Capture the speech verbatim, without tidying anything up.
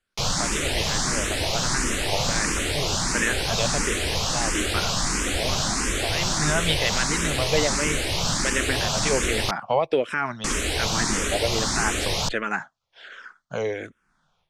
ตอนนี้ไม่มีไทเมอร์เราบอกว่าถ้ามันออกได้ทั้งคู่อันนี้อันนี้ถ้าเปลี่ยนได้ดีกว่าต่อให้เนื้อมีไขมันนิดนึงมันก็ยังไม่มันยังเป็นไขมันที่โอเคกว่าเพราะว่าตัวข้าวมันมีคาร์โบไฮเดรตแล้วก็มีน้ำตาลสูงใช่ไหมล่ะเออ